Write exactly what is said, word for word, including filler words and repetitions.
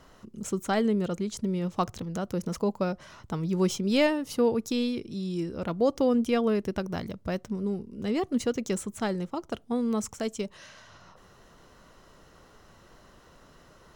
социальными различными факторами, да, то есть насколько там в его семье все окей, и работу он делает и так далее. Поэтому, ну, наверное, все-таки социальный фактор, он у нас, кстати,